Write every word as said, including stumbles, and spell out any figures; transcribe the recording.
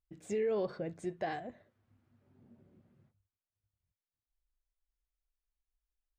鸡肉和鸡蛋。